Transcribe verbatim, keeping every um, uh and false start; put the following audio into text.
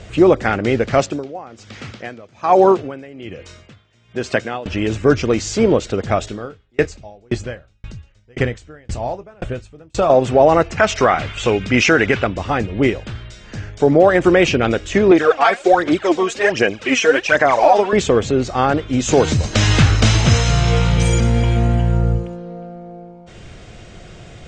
fuel economy the customer wants, and the power when they need it. This technology is virtually seamless to the customer. It's always there. They can experience all the benefits for themselves while on a test drive, so be sure to get them behind the wheel. For more information on the two liter i four EcoBoost engine, be sure to check out all the resources on eSourcebook.